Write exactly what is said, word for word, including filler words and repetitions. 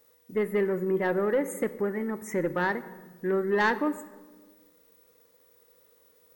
Desde los miradores se pueden observar los lagos